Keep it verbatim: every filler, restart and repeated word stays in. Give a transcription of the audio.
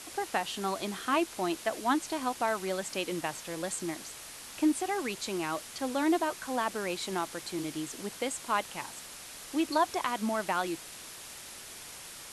a professional in High Point that wants to help our real estate investor listeners. Consider reaching out to learn about collaboration opportunities with this podcast. We'd love to add more value.